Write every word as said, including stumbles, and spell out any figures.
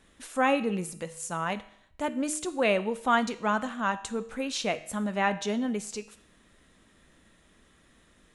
Afraid, Elizabeth sighed, that Mister Ware will find it rather hard to appreciate some of our journalistic